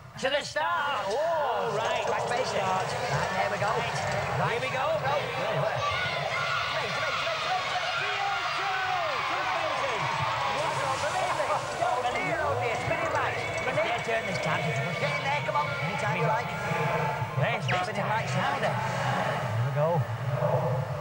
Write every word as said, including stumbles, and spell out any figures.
To the start. Oh, right. Back base start. Right, there we go. Right. Here we go. Go. Turn this time. Get in there, come on. Anytime you like. Where's this spinning lights now then? Here we go.